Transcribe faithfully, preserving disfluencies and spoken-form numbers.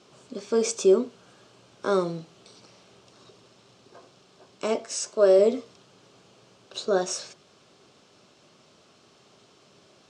the first two, um, x squared plus